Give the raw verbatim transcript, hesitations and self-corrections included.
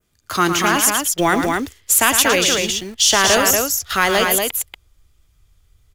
contrast, contrast warmth, warmth, saturation, saturation shadows, shadows, highlights, highlights